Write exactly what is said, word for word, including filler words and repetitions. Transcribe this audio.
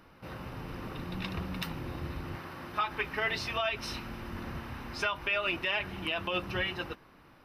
Cockpit courtesy lights, self-bailing deck. You have both drains at the